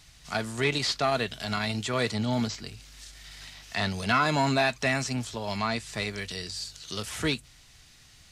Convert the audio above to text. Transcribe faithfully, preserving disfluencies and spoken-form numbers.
I've really started, and I enjoy it enormously. And when I'm on that dancing floor, my favorite is Le Freak.